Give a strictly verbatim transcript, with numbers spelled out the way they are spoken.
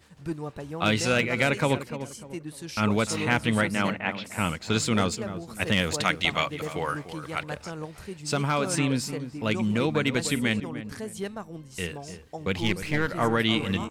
Benoît Payan. Uh, he said, I, I got a couple on what's happening right now in Action Comics. So this is when I was, I think I was talking to you about before. Somehow it seems like nobody but Superman is. But he appeared already in a